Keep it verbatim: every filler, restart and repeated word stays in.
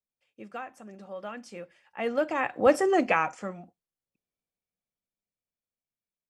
You've got something to hold on to. I look at what's in the gap from